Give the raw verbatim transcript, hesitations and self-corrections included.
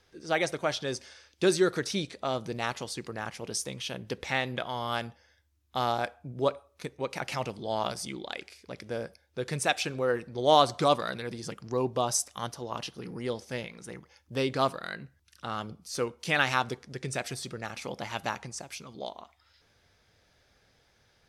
So I guess the question is, does your critique of the natural supernatural distinction depend on uh, what what account of laws you like? Like the the conception where the laws govern, they're these like robust, ontologically real things. They they govern. Um, so can I have the, the conception of supernatural to have that conception of law?